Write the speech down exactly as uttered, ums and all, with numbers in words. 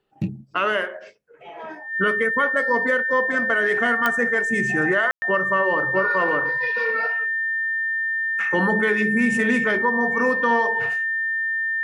A ver, lo que falta copiar, copien para dejar más ejercicios, ¿ya? Por favor, por favor. ¿Cómo que difícil, hija? ¿Y cómo fruto?